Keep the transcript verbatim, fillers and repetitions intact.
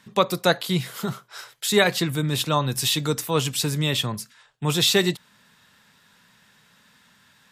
bo to taki przyjaciel wymyślony, co się go tworzy przez miesiąc. Może siedzieć